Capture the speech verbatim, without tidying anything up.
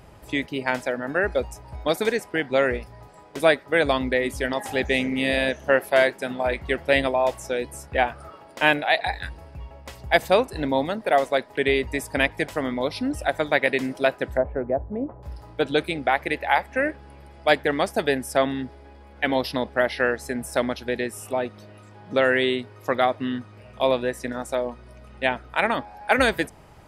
few key hands I remember, but most of it is pretty blurry. It's like very long days, you're not sleeping uh, perfect, and like you're playing a lot, so it's, yeah. And I, I, I felt in the moment that I was like pretty disconnected from emotions. I felt like I didn't let the pressure get me. But looking back at it after, like there must have been some emotional pressure, since so much of it is like blurry, forgotten, all of this, you know, so yeah, I don't know. I don't know if it's